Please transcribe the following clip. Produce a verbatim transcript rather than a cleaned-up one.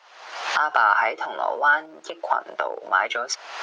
阿爸喺銅鑼灣益群道買咗